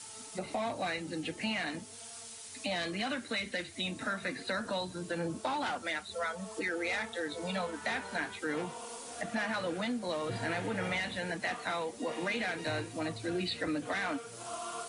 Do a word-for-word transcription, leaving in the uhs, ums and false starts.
the fault lines in Japan. And the other place I've seen perfect circles is in fallout maps around nuclear reactors, and we know that that's not true. That's not how the wind blows, and I wouldn't imagine that that's how what radon does when it's released from the ground.